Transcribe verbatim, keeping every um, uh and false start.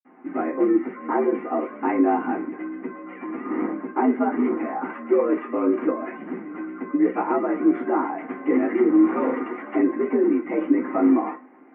Bei uns alles aus einer Hand. Einfach Repair, durch und durch. Wir verarbeiten Stahl, generieren Codes, entwickeln die Technik von morgen.